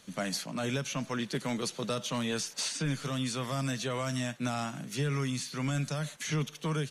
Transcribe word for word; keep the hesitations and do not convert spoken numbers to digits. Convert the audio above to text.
Państwo, najlepszą polityką gospodarczą jest zsynchronizowane działanie na wielu instrumentach, wśród których